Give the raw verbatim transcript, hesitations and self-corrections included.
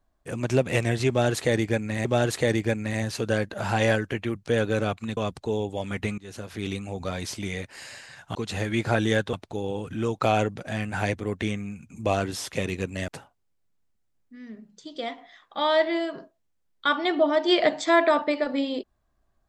मतलब energy bars carry करने हैं, बार्स कैरी करने हैं, सो दैट हाई अल्टीट्यूड पे अगर आपने को आपको वॉमिटिंग जैसा फीलिंग होगा, इसलिए कुछ हैवी खा लिया तो आपको low carb and high protein bars carry करने हैं। हम्म, ठीक है। और आपने बहुत ही अच्छा टॉपिक अभी